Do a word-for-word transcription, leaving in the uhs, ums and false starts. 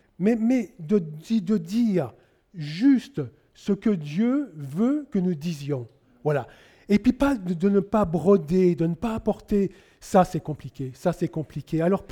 Mais, mais de, de dire juste ce que Dieu veut que nous disions. Voilà. Et puis pas de, de ne pas broder, de ne pas apporter. Ça, c'est compliqué. Ça, c'est compliqué. Alors,